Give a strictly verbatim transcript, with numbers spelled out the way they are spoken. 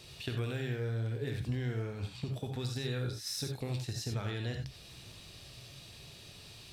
Pio Bonneuil euh, est venu euh, nous proposer euh, ce conte et ces marionnettes.